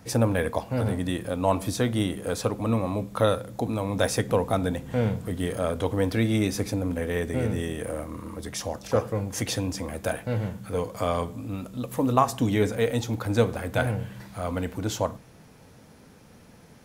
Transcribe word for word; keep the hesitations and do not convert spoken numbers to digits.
action लेको non feature की सरुक मनुंग अमुक खर कुपना अमुक डाइसेक्ट तौर कांदनी कोई डॉक्यूमेंट्री की सेक्शन में लेरे देगी मुझे शॉर्ट फिक्शन सिंग है तारे तो from the last two years I एंचुम खंजब है तारे मणिपुर शॉर्ट